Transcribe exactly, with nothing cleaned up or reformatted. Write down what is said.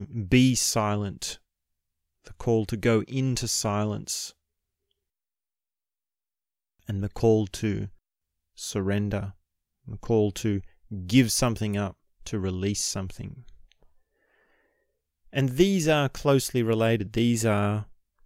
be silent, the call to go into silence, and the call to surrender, the call to give something up, to release something. And these are closely related. These are